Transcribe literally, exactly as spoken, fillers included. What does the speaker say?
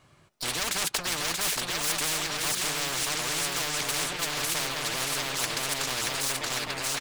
You don't have to be religious, you don't have to be religious, you don't have to be religious.